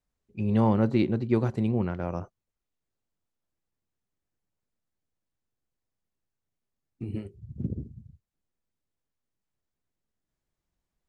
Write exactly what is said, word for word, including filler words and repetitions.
Y no, no te, no te equivocaste ninguna, la verdad. Ujú.